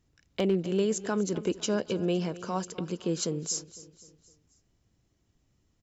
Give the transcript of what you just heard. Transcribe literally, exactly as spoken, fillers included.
And if delays come into the picture, it may have cost implications.